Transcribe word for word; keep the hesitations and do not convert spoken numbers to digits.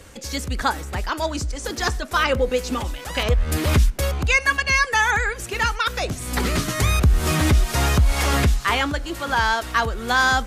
It's just because. Like, I'm always, it's a justifiable bitch moment, okay? You're getting on my damn nerves. Get out my face. I am looking for love. I would love